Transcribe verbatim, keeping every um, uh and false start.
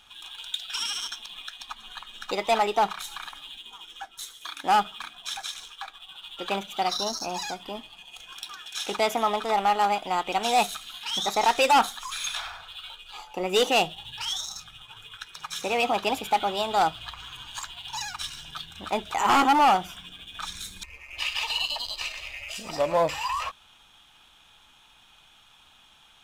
Kita tema dito. No. Tú tienes que estar aquí, está aquí. Este es el momento de armar la, la pirámide. Entonces rápido. Que les dije. En serio, viejo, me tienes que estar poniendo. Ah, vamos. Vamos.